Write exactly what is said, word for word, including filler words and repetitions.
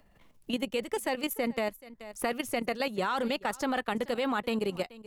இதுக்கு எதுக்கு service centre? Service சென்டர்ல யாருமே கஸ்டமரை கண்டுக்கவே மாட்டேங்கிறீங்க.